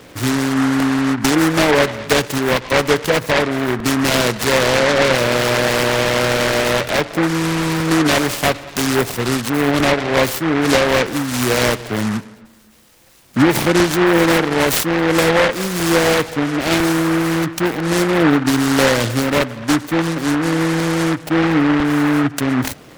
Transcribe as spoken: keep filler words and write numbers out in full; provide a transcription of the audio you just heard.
بالمودة وقد كفروا بما جاءكم من الحق يخرجون الرسول وإياكم يخرجون الرسول وإياكم أن تؤمنوا بالله ربكم إن كنتم